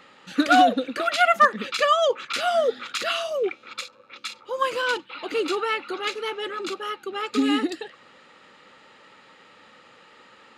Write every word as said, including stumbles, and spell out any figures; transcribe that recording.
Go! Go, Jennifer! Go! Go! Go! Oh my god! Okay, go back. Go back to that bedroom. Go back. Go back. Go back.